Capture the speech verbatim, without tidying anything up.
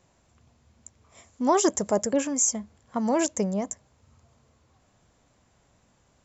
может и подружимся а может и нет